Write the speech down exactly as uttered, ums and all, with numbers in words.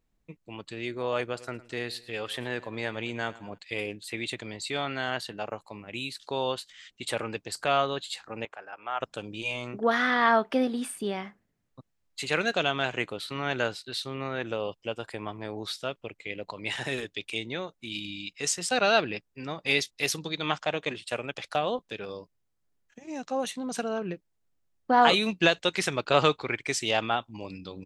Como te digo, hay bastantes eh, opciones de comida marina, como el ceviche que mencionas, el arroz con mariscos, chicharrón de pescado, chicharrón de calamar también. ¡Guau! ¡Qué delicia! Chicharrón de calamar es rico, es uno de las, es uno de los platos que más me gusta porque lo comía desde pequeño y es, es agradable, ¿no? Es, es un poquito más caro que el chicharrón de pescado, pero eh, acaba siendo más agradable. ¡Guau! Hay un plato que se me acaba de ocurrir que se llama mondonguito.